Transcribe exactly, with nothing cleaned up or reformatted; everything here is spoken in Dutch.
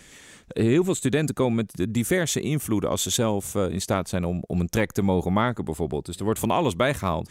Heel veel studenten komen met diverse invloeden als ze zelf uh, in staat zijn om, om een track te mogen maken bijvoorbeeld. Dus er wordt van alles bijgehaald.